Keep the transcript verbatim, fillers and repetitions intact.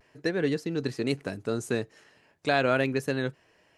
Pero yo soy nutricionista, entonces, claro, ahora ingresé en el